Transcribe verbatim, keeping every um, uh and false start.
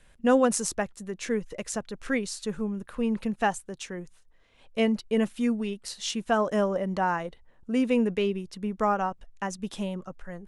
No one suspected the truth except a priest to whom the queen confessed the truth, and in a few weeks she fell ill and died, leaving the baby to be brought up as became a prince.